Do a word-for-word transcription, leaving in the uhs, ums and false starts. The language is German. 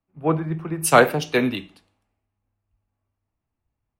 wurde die Polizei verständigt.